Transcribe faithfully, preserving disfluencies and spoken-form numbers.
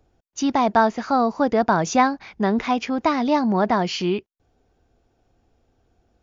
击败 B O S S 后获得宝箱，能开出大量魔导石。